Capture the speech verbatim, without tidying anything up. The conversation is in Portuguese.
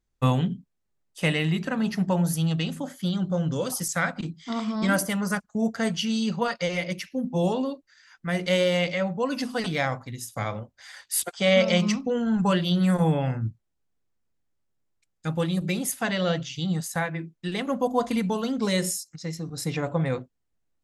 pão, que ela é literalmente um pãozinho bem fofinho, um pão doce, sabe? E nós Aham. temos a cuca de... ro- É, é tipo um bolo, mas é, é o bolo de royal que eles falam. Só que é, é tipo Aham. um bolinho... É um bolinho bem esfareladinho, sabe? Lembra um pouco aquele bolo inglês. Não sei se você já comeu.